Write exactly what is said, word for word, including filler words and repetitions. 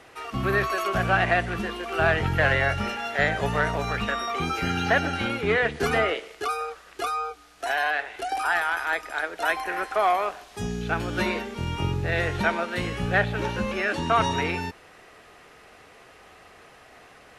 With this little, as I had with this little Irish Terrier uh, over over seventeen years. seventeen years today. Uh, I, I I would like to recall some of the uh, some of the lessons that he has taught me.